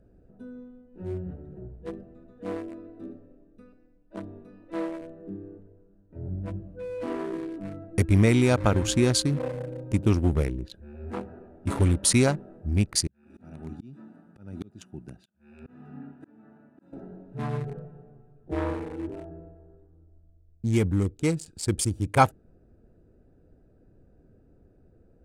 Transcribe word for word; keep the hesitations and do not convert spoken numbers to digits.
Επιμέλεια παρουσίαση Τίτος Βουβέλης. Ηχοληψία μίξη. Παραγωγή Παναγιώτης Χούντας. Οι εμπλοκές σε ψυχικά